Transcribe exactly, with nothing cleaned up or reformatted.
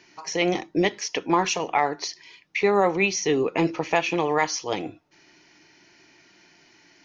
Boxing, mixed martial arts, puroresu and professional wrestling.